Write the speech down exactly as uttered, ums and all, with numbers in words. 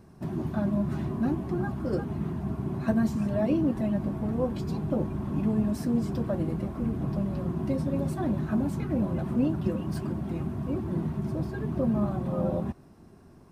あのなんとなく話しづらいみたいなところをきちんといろいろ数字とかで出てくることによってそれがさらに話せるような雰囲気を作っていく、うん、そうするとまああの